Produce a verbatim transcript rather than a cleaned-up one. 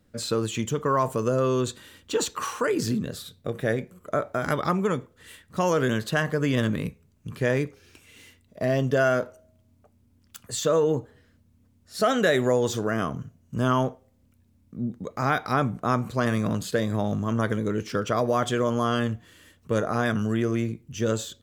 So she took her off of those. Just craziness, okay? I, I, I'm going to call it an attack of the enemy, okay? And uh, so Sunday rolls around. Now, I, I'm I'm planning on staying home. I'm not going to go to church. I'll watch it online, but I am really just